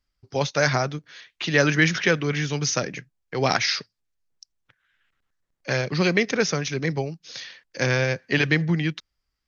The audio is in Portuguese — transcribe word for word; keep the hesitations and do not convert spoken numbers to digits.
posso estar errado, que ele é dos mesmos criadores de Zombicide. Eu acho. É, o jogo é bem interessante, ele é bem bom. É, ele é bem bonito.